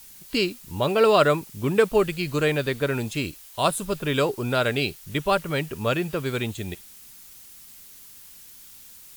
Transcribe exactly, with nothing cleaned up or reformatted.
వ్యక్తి మంగళవారం గుండెపోటుకి గురైన దగ్గర నుంచి ఆసుపత్రిలో ఉన్నారని డిపార్ట్మెంట్ మరింత వివరించింది.